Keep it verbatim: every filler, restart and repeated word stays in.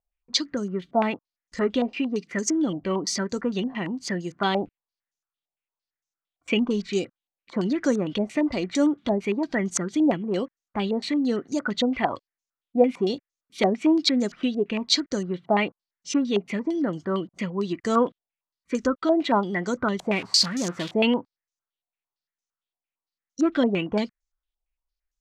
速度越快，佢嘅血液酒精濃度受到嘅影響就越快。請記住，從一個人嘅身體中代謝一份酒精飲料，大約需要一個鐘頭。因此，酒精進入血液嘅速度越快，血液酒精濃度就會越高，直到肝臟能夠代謝所有酒精。一個人嘅